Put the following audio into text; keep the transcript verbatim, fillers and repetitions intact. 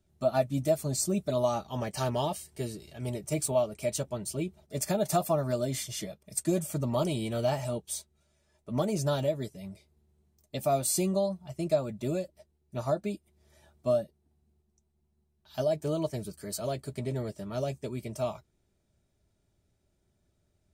but I'd be definitely sleeping a lot on my time off because, I mean, it takes a while to catch up on sleep. It's kind of tough on a relationship. It's good for the money, you know, that helps. But money's not everything. If I was single, I think I would do it in a heartbeat. But I like the little things with Chris. I like cooking dinner with him. I like that we can talk.